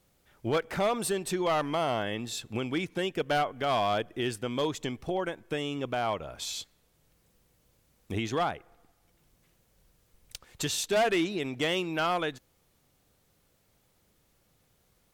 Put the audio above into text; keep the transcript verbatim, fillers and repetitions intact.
What comes into our minds when we think about God is the most important thing about us. He's right. To study and gain knowledge